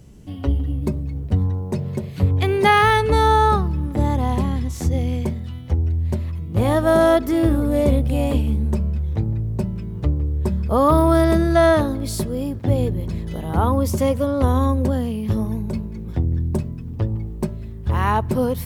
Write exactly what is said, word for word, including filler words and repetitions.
And I know that I said I'd never do it again. Oh, well, I love you, sweet baby, but I always take the long way home. I put